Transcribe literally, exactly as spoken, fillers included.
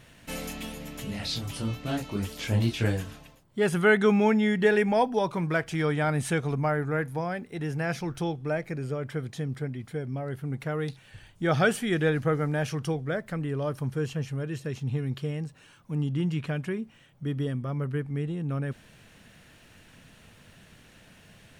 National Talk Black with Trendy Trev. Yes, a very good morning, New Delhi mob. Welcome back to your yarning circle of Murray Grapevine. It is National Talk Black. It is I, Trevor Tim, Trendy Trev, Murray from the Curry. Your host for your daily program, National Talk Black, come to you live from First Nation Radio Station here in Cairns on your Dingy Country, B B M Bummer Brip Media, non